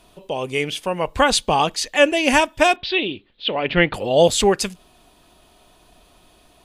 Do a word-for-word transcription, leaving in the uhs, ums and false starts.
football games from a press box, and they have Pepsi. So I drink all sorts of